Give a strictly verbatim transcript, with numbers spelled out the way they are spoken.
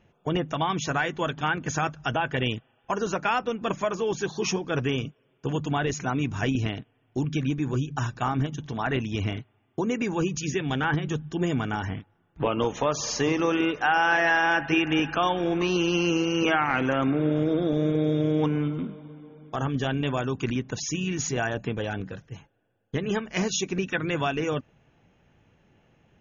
उन्हें तमाम शराइत और अरकान के साथ अदा करें और जो ज़कात उन पर फर्ज हो उसे खुश होकर दें, तो वो तुम्हारे इस्लामी भाई हैं, उनके लिए भी वही अहकाम है जो तुम्हारे लिए हैं, उन्हें भी वही चीजें मना हैं जो तुम्हें मना हैं। वनुफ़स्सिलुल आयाति लिक़ौमिन यअलमून, और हम जानने वालों के लिए तफसील से आयतें बयान करते हैं, यानी हम अहद शिकनी करने वाले और